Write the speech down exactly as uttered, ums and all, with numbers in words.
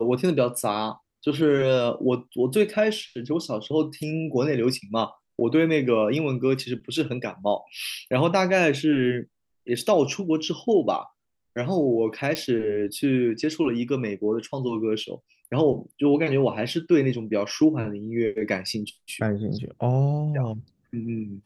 我听的比较杂，就是我我最开始就我小时候听国内流行嘛，我对那个英文歌其实不是很感冒，然后大概是也是到我出国之后吧，然后我开始去接触了一个美国的创作歌手，然后就我感觉我还是对那种比较舒缓的音乐感兴趣。感兴趣哦。嗯嗯，